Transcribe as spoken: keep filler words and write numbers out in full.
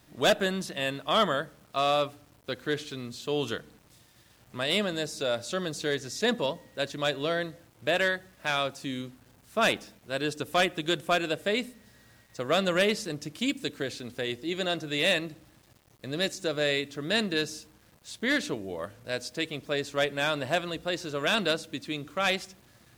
weapons and armor of the Christian soldier. My aim in this uh, sermon series is simple, that you might learn better how to fight. That is, to fight the good fight of the faith, to run the race, and to keep the Christian faith even unto the end in the midst of a tremendous spiritual war that's taking place right now in the heavenly places around us between Christ